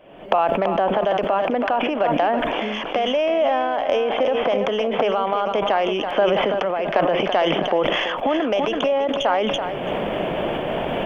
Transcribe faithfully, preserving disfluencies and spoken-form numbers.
Department ਦਾ ਸਾਡਾ department ਕਾਫੀ ਵੱਡਾ ਹੈ। ਪਹਿਲੇ ਇਹ ਸਿਰਫ ਸੈਂਟਰਲਿੰਗ ਸੇਵਾਵਾਂ ਤੇ ਚਾਈਲਡ ਸਰਵਿਸਿਜ਼ ਪ੍ਰੋਵਾਈਡ ਕਰਦਾ ਸੀ, ਚਾਈਲਡ ਸਪੋਰਟ। ਹੁਣ ਮੈਡੀਕੇਅਰ ਚਾਈਲਡ